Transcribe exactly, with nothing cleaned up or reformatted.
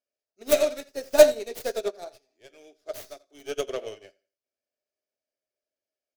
Neodveďte za ní, než se to dokáže. Jenom fakt půjde dobrovolně.